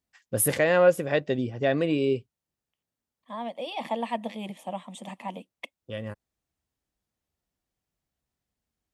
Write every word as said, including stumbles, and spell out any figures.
بس خلينا بس في الحتة دي، هتعملي إيه؟ هاعمل إيه؟ أخلّي حد غيري بصراحة مش هاضحك عليك. يعني